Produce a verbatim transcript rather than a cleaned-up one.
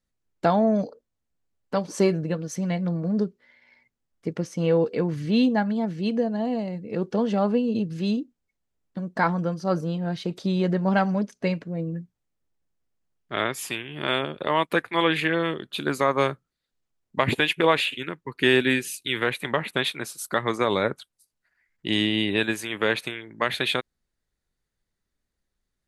tão, tão cedo, digamos assim, né, no mundo. Tipo assim, eu, eu vi na minha vida, né, eu tão jovem e vi um carro andando sozinho. Eu achei que ia demorar muito tempo ainda. É, sim, é, é uma tecnologia utilizada bastante pela China, porque eles investem bastante nesses carros elétricos e eles investem bastante